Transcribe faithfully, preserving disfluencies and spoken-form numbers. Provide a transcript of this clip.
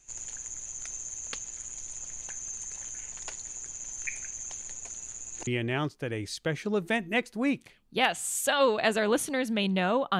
Be announced at a special event next week. Yes. So, as our listeners may know, on